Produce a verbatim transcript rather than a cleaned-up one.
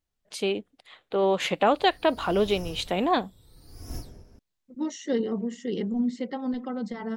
জি, তো সেটাও তো একটা ভালো জিনিস, তাই না? অবশ্যই অবশ্যই, এবং সেটা মনে করো যারা